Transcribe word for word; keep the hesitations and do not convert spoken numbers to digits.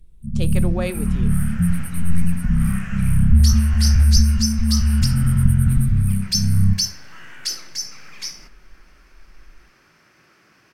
Take it away with you.